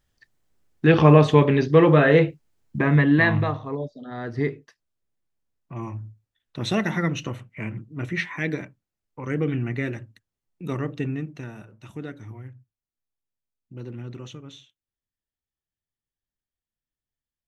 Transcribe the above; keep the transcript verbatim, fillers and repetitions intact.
ليه؟ خلاص هو بالنسبه له بقى ايه، بقى ملان اه. بقى خلاص، انا زهقت. اه. طب اسالك على حاجه مش مصطفى، يعني مفيش حاجه قريبه من مجالك جربت ان انت تاخدها كهوايه بدل ما هي دراسه بس؟